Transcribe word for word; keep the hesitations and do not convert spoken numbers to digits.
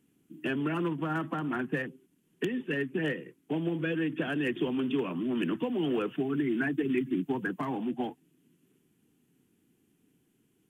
Emrano Papa, I said, it's a common better channel to a Monjo, a woman, common were for the United Nations for the power.